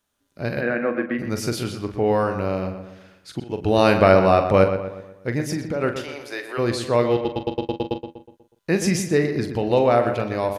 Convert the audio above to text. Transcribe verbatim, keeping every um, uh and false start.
I, I know they've beaten the Sisters of the Poor and uh, School of the Blind by a lot, but against these better teams, they've really struggled. N C State is below average on the offense.